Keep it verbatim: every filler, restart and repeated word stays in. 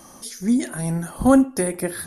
Wie ein Hund, der